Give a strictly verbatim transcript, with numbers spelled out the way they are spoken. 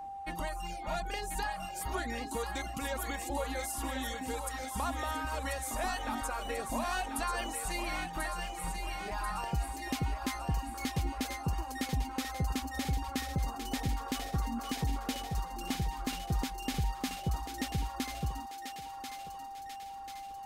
What me say? Spring could the place before you sweep it. Mama always said after the whole time secret. Yeah.